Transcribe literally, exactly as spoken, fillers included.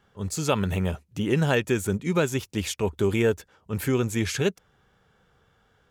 und Zusammenhänge. Die Inhalte sind übersichtlich strukturiert und führen Sie Schritt